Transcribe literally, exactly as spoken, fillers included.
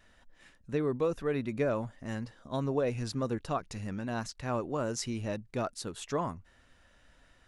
They were both ready to go, and on the way his mother talked to him and asked how it was he had got so strong.